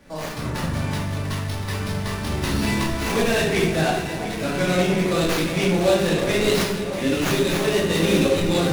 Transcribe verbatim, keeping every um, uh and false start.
Buena despista, campeón olímpico del ciclismo Walter Pérez, de los que fue detenido por